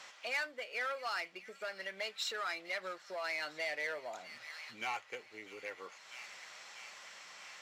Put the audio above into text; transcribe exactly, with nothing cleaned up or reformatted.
And the airline, because I'm going to make sure I never fly on that airline. Not that we would ever